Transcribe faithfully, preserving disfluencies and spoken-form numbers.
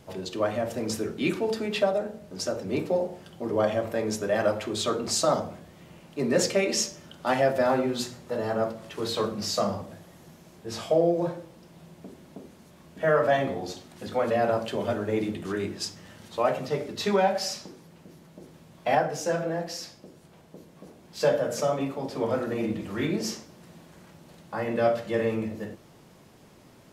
is, do I have things that are equal to each other and set them equal, or do I have things that add up to a certain sum? In this case, I have values that add up to a certain sum. This whole pair of angles is going to add up to one hundred eighty degrees. So I can take the two x, add the seven x, set that sum equal to one hundred eighty degrees. I end up getting the